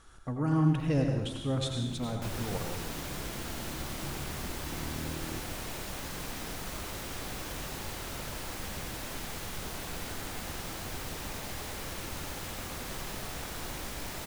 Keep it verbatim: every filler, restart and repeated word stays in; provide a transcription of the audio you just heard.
A round head was thrust inside the door.